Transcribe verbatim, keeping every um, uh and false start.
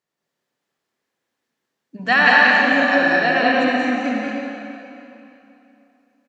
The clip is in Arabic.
ده حلو قوي، لا لا لا.